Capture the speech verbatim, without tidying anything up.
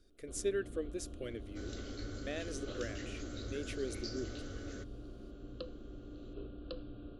Considered from this point of view, man is the branch, nature is the root.